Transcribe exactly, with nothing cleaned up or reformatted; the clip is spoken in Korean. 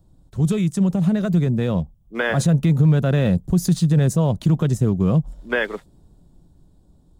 도저히 잊지 못할 한 해가 되겠네요. 네. 아시안게임 금메달에 포스트 시즌에서 기록까지 세우고요. 네, 그렇습니다.